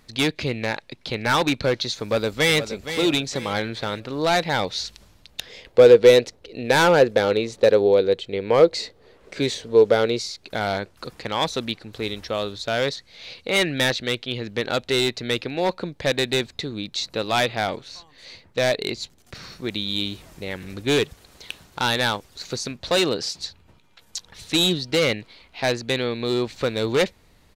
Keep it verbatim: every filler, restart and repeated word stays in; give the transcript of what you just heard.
Gear can, can now be purchased from Brother Vance, Brother including Vance. some items found at the lighthouse. Brother Vance now has bounties that award legendary marks. Crucible bounties uh, can also be completed in Trials of Osiris, and matchmaking has been updated to make it more competitive to reach the lighthouse. That is pretty damn good. Uh, now, for some playlists, Thieves' Den has been removed from the Rift